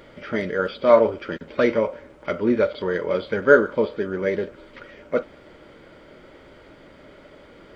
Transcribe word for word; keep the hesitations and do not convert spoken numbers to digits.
He trained Aristotle, he trained Plato. I believe that's the way it was. They're very closely related. But